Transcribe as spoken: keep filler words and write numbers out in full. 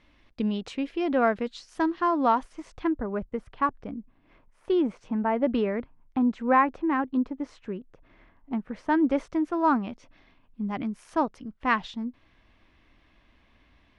Dmitri Fyodorovitch somehow lost his temper with this captain, seized him by the beard, and dragged him out into the street, and for some distance along it, in that insulting fashion.